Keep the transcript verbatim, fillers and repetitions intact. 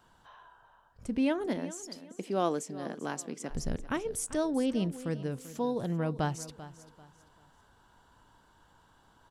To be honest, if you all listened to last week's episode, I am still waiting for the full and robust